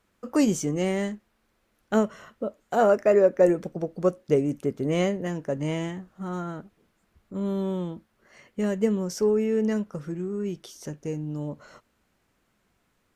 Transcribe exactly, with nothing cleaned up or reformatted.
かっこいいですよね。あ、わあ、わかるわかる。ポコポコポって言っててね。なんかね。はい。うん。いや、でもそういうなんか古い喫茶店の